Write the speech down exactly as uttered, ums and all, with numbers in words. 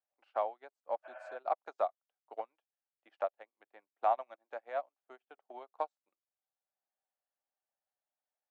Schau jetzt offiziell abgesagt. Grund: die Stadt hängt mit den Planungen hinterher und fürchtet hohe Kosten.